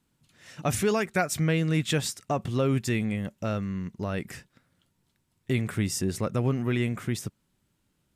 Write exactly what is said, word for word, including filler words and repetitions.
I feel like that's mainly just uploading, um, like, increases. Like, that wouldn't really increase the